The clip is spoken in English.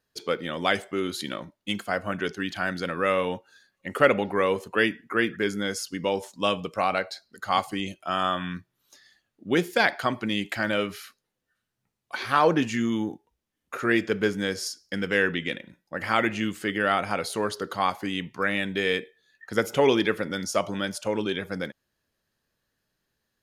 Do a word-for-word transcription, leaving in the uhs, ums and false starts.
but, you know, LifeBoost, you know, Inc five hundred three times in a row, incredible growth, great, great business. We both love the product, the coffee. Um, with that company, kind of, how did you create the business in the very beginning? Like, how did you figure out how to source the coffee, brand it? Because that's totally different than supplements, totally different than